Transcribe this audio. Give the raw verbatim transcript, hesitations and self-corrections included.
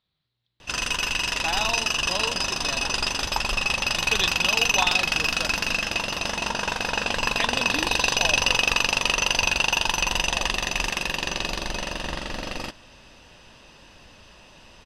Foul rose together and could in no wise refresh. And when Jesus saw her,